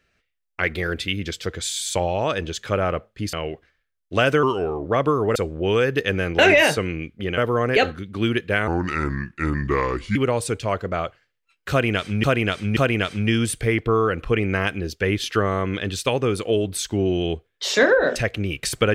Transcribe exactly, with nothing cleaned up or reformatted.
I guarantee he just took a saw and just cut out a piece of you know, leather or rubber or what's a wood and then laid oh, yeah. some, you know, whatever on it yep. and g- glued it down. And and uh, he-, he would also talk about cutting up, cutting up, cutting up newspaper and putting that in his bass drum and just all those old school sure. techniques. But I